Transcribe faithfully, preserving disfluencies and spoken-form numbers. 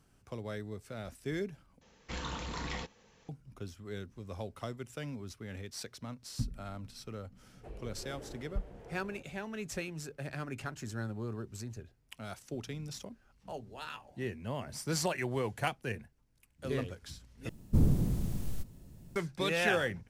pull away with our third, because with the whole COVID thing, it was we only had six months um, to sort of pull ourselves together. How many how many teams, how many countries around the world are represented? Uh, fourteen this time. Oh, wow. Yeah, nice. This is like your World Cup then. Olympics. Yeah. The butchering. Yeah.